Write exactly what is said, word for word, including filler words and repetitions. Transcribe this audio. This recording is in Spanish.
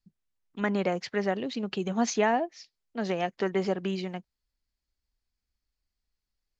manera de expresarlo, sino que hay demasiadas, no sé, actos de servicio, una-